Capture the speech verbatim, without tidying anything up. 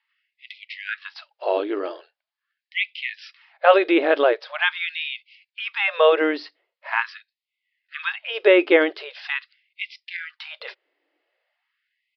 And you drive that's all your own. Brake kits, L E D headlights, whatever you need, eBay Motors has it. And with eBay Guaranteed Fit, it's guaranteed to